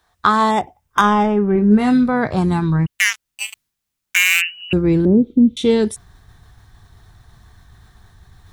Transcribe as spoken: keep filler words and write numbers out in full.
I I remember and I'm re- the relationships